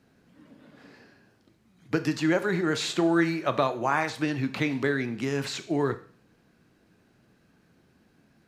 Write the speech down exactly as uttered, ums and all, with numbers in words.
But did you ever hear a story about wise men who came bearing gifts? Or